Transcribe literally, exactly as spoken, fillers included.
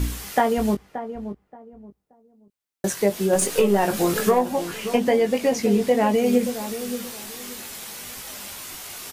Montaña, montaña, montaña, montaña, montañas creativas, El Árbol Rojo, el taller de creación literaria y el